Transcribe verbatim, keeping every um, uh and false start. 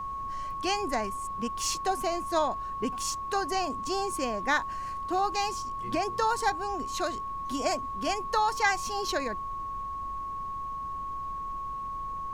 現在歴史と戦争、歴史と人生が桃源幻冬舎文書幻冬舎新書より